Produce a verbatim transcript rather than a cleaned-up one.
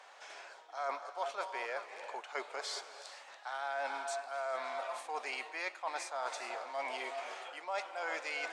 Um, a bottle of beer called Hopus, and um, for the beer connoisseur among you, you might know the